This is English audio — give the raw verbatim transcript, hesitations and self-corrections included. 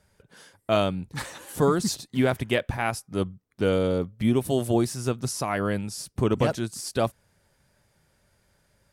Um, first, you have to get past the the beautiful voices of the sirens, put a bunch yep. of stuff